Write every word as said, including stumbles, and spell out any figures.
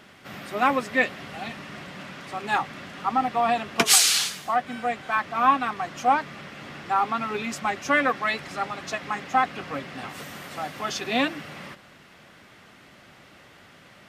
So that was good, right? So now, I'm gonna go ahead and put my parking brake back on on my truck. Now I'm gonna release my trailer brake because I'm gonna check my tractor brake now. So I push it in.